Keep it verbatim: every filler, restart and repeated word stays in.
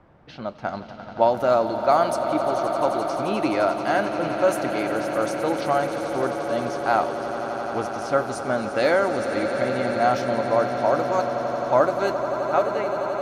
attempt, while the Lugansk People's Republic's media and investigators are still trying to sort things out. Was the servicemen there? Was the Ukrainian National Guard part of it? Part of it? How did they...